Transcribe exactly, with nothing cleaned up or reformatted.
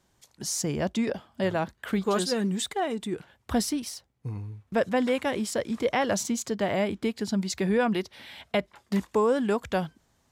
sære dyr, eller creatures. Det kunne også være nysgerrige dyr. Præcis. Mm. Hvad, hvad ligger I så i det aller sidste, der er i digtet, som vi skal høre om lidt, at det både lugter